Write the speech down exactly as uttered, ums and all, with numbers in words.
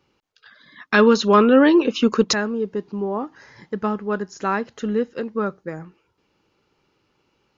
I was wondering if you could tell me a bit more about what it's like to live and work there.